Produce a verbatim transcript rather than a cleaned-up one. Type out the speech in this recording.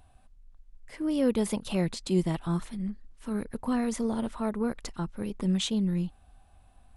Kuio doesn't care to do that often, for it requires a lot of hard work to operate the machinery.